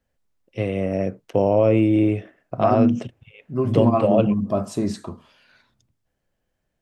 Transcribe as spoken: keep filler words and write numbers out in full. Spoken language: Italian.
E poi Ma l'ul- altri, l'ultimo Don album Toliver. è pazzesco.